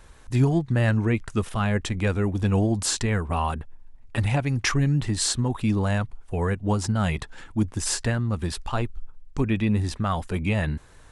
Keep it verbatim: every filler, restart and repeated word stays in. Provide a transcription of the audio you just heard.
The old man raked the fire together with an old stair-rod, and having trimmed his smoky lamp, for it was night, with the stem of his pipe, put it in his mouth again.